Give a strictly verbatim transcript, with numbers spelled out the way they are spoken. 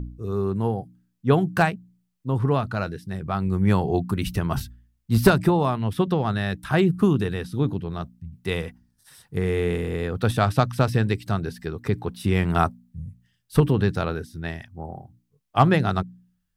のよんかいのフロアからですね、番組をお送りしてます。実は今日はあの外はね、台風でね、すごいことになっていて、えー、私浅草線で来たんですけど、結構遅延があって、外出たらですね、もう雨がな